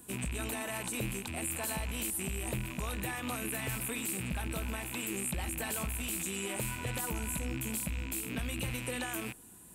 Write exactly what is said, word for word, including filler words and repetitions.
Younger than Jinky, Escalade easy, yeah. Gold diamonds, I am freezing. Can't touch my feelings, lifestyle on Fiji, yeah. Let that one sinking. Let me get it till I'm